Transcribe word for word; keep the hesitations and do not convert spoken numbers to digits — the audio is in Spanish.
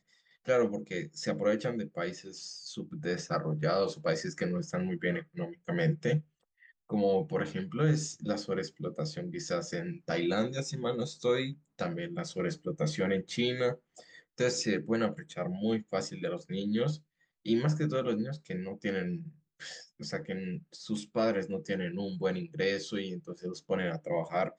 Claro, porque se aprovechan de países subdesarrollados o países que no están muy bien económicamente, como por ejemplo es la sobreexplotación quizás en Tailandia, si mal no estoy, también la sobreexplotación en China. Entonces se pueden aprovechar muy fácil de los niños y más que todos los niños que no tienen, pues, o sea, que n- sus padres no tienen un buen ingreso y entonces los ponen a trabajar